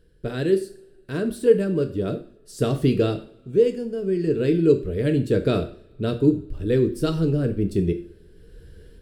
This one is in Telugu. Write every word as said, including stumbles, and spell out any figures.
పారిస్, ఆమ్స్టర్డామ్ మధ్య సాఫీగా, వేగంగా వెళ్లే రైలులో ప్రయాణించాక నాకు భలే ఉత్సాహంగా అనిపించింది.